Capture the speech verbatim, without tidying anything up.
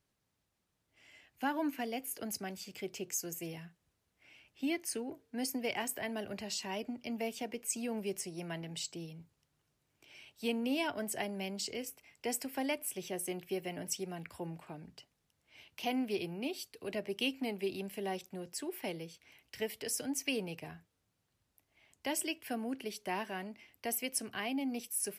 Warum verletzt uns manche Kritik so sehr? Hierzu müssen wir erst einmal unterscheiden, in welcher Beziehung wir zu jemandem stehen. Je näher uns ein Mensch ist, desto verletzlicher sind wir, wenn uns jemand krumm kommt. Kennen wir ihn nicht oder begegnen wir ihm vielleicht nur zufällig, trifft es uns weniger. Das liegt vermutlich daran, dass wir zum einen nichts zu